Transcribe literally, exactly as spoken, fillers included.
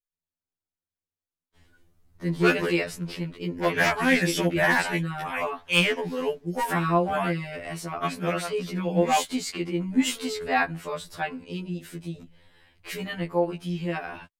Den ligger der sådan klemt ind mellem de bjergtænder og farverne, altså og sådan også helt det mystiske. Det er en mystisk verden for os at trænge ind i, fordi kvinderne går i de her